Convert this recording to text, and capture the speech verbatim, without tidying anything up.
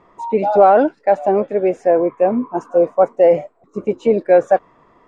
spiritual, ca să nu trebuie să uităm. Asta e foarte dificil, că s-a